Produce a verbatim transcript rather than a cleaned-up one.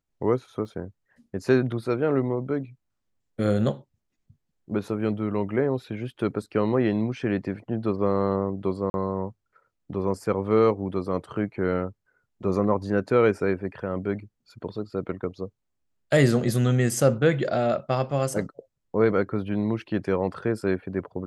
Ouais, c'est ça, c'est et tu sais d'où ça vient le mot bug? Heu, non. Bah, ça vient de l'anglais, hein, c'est juste parce qu'à un moment, il y a une mouche, elle était venue dans un dans un dans un serveur ou dans un truc, heu, dans un ordinateur et ça avait fait créer un bug. C'est pour ça que ça s'appelle comme ça. Ah, ils ont ils ont nommé ça bug à par rapport à À ça? c ouais, bah, à cause d'une mouche qui était rentrée, ça avait fait des problèmes.